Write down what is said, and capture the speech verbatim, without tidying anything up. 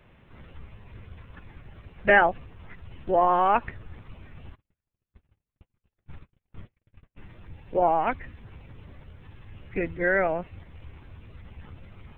Bell. Walk. Walk. Good girl.